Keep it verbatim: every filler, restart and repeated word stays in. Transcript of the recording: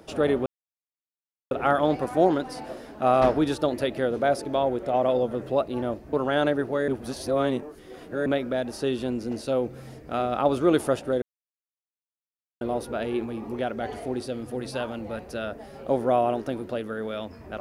Frustrated with our own performance. Uh, we just don't take care of the basketball. We thought all over the play, you know, put around everywhere. It was just so any, make bad decisions, and so uh, I was really frustrated. We lost by eight, and we, we got it back to forty-seven forty-seven, but uh, overall, I don't think we played very well at all.